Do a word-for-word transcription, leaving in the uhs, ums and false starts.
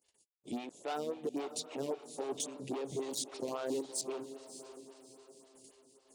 He found it helpful to give his clients